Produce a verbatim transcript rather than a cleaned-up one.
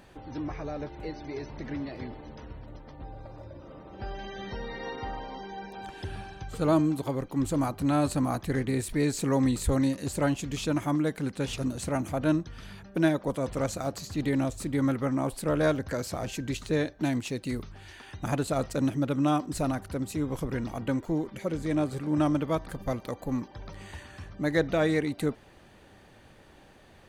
ዝመሓላለፍ ኤስ ቢ ኤስ ትግርኛ እዩ ሰላም ዝኸበርኩም ሰማዕትና ሰማዕቲ ሬድዮ ኤስ ቢ ኤስ ሎሚ ሶኒ عشرين وستة حمله ثلاثة عشر عشرين حدن بناء قطعة ساعات استديونا استديو ملبورن أستراليا لك ساعة شدشتة نايم شتيو نحن ساعات سنح مدبنا مسانا كتمسيو بخبرين عدمكو دحر زينا زلونا مدبات كفالتكم مجد داير إثيوبيا